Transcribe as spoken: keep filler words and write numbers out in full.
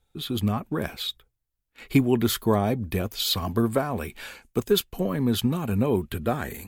This is not rest. He will describe death's somber valley, but this poem is not an ode to dying.